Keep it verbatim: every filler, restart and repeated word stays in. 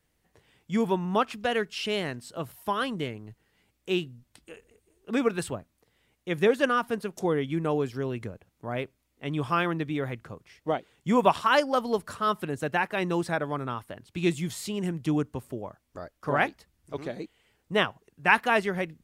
you have a much better chance of finding a – let me put it this way. If there's an offensive coordinator you know is really good, right, and you hire him to be your head coach, right, you have a high level of confidence that that guy knows how to run an offense because you've seen him do it before. Right. Correct? Right. Okay. Now, that guy's your head